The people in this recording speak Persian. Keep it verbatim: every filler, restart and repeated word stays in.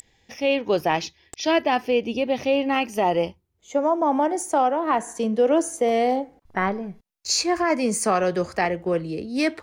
خیر گذشت. شاید دفعه دیگه به خیر نگذره. شما مامان سارا هستین درسته؟ بله. چقدر این سارا دختر گلیه. یه